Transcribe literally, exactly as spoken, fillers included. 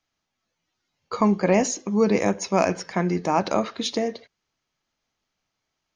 Kongress wurde er zwar als Kandidat aufgestellt.